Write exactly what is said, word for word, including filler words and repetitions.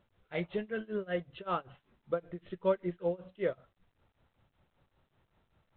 I generally like jazz, but this record is austere.